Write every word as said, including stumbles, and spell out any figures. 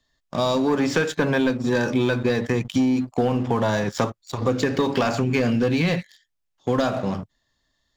अ, वो रिसर्च करने लग जा लग गए थे कि कौन फोड़ा है, सब सब बच्चे तो क्लासरूम के अंदर ही है, फोड़ा कौन?